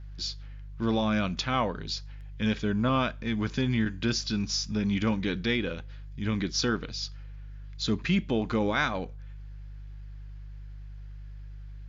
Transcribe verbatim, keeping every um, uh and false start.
rely on towers, and if they're not within your distance, then you don't get data, you don't get service. So people go out